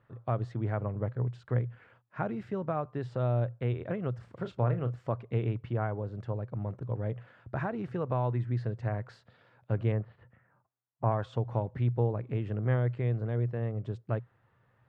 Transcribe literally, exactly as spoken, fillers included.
obviously we have it on record, which is great. How do you feel about this? Uh, a, I don't even know. The, first of all, I didn't know what the fuck A A P I was until like a month ago, right? But how do you feel about all these recent attacks against our so-called people, like Asian Americans and everything, and just like